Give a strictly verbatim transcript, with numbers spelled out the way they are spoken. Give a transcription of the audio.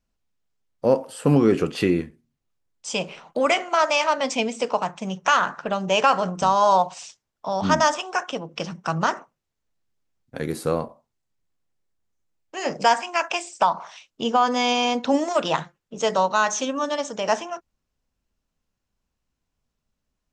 어, 스무고개 좋지. 그치. 오랜만에 하면 재밌을 것 같으니까, 그럼 내가 먼저, 어, 하나 음, 생각해 볼게, 잠깐만. 알겠어. 응, 나 생각했어. 이거는 동물이야. 이제 너가 질문을 해서 내가 생각,